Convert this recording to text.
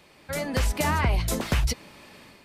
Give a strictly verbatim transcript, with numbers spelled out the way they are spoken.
In the sky.